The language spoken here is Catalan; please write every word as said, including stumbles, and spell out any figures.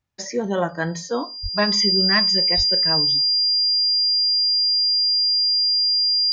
La gravació de la cançó van ser donats a aquesta causa.